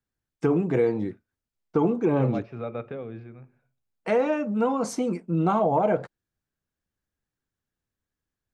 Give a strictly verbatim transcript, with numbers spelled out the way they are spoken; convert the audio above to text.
tão grande, tão grande. Traumatizado até hoje, né? É, não, assim, na hora,